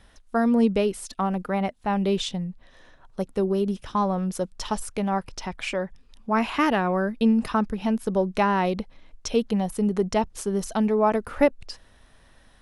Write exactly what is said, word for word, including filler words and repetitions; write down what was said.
firmly based on a granite foundation, like the weighty columns of Tuscan architecture. Why had our incomprehensible guide taken us into the depths of this underwater crypt?